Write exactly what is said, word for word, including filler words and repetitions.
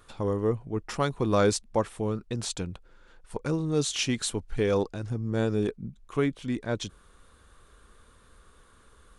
however, were tranquilized but for an instant, for Eleanor's cheeks were pale and her manner greatly agitated.